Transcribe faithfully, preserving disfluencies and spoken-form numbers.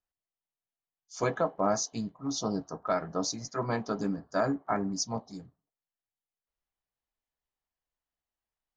Fue capaz incluso de tocar dos instrumentos de metal al mismo tiempo.